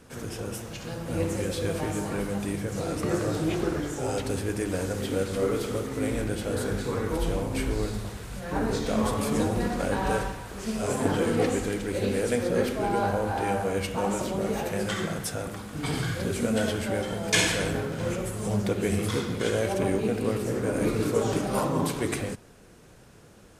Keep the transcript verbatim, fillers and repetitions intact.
Das heißt, da haben wir sehr viele präventive Maßnahmen, dass wir die Leute am zweiten Arbeitsmarkt bringen, das heißt in Produktionsschulen, eintausendvierhundert Leute in der überbetrieblichen Lehrlingsausbildung haben, die am meisten Arbeitsmarkt keinen Platz haben. Das werden also Schwerpunkte sein. Und der Behindertenbereich, der Jugendwolfenbereich, die armutsbekämpfung.